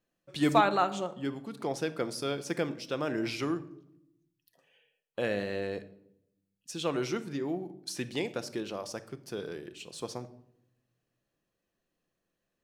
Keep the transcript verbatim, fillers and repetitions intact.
Puis faire de l'argent. Il y a beaucoup de concepts comme ça. C'est comme justement le jeu. Euh, tu sais, genre le jeu vidéo, c'est bien parce que genre ça coûte euh, genre soixante